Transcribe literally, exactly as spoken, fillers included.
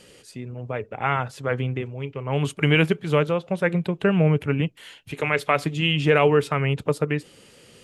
se não vai dar, se vai vender muito ou não. Nos primeiros episódios elas conseguem ter o termômetro ali. Fica mais fácil de gerar o orçamento pra saber